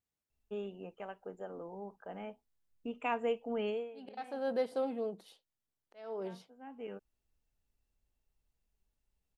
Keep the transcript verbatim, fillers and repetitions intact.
E aquela coisa louca, né? E casei com E ele, né? graças a Deus estão juntos até hoje. Graças a Deus.